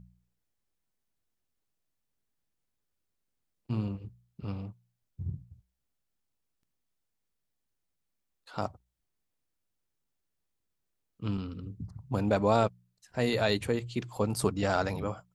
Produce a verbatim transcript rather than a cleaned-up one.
อืมอืมครับอืมเหมือนแบบว่าให้ไอช่วยคิดค้นสูตรยาอะไรอย่างงี้ป่ะ